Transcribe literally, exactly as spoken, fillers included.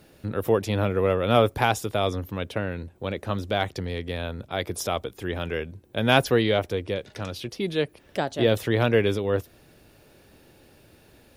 or fourteen hundred or whatever, and I've passed one thousand for my turn. When it comes back to me again, I could stop at three hundred. And that's where you have to get kind of strategic. Gotcha. You have three hundred, is it worth